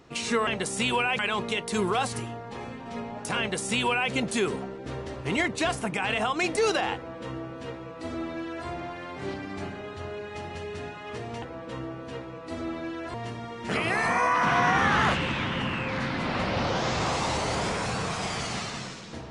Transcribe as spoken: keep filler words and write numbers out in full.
Sure, time to see what I, I don't get too rusty. Time to see what I can do. And you're just the guy to help me do that.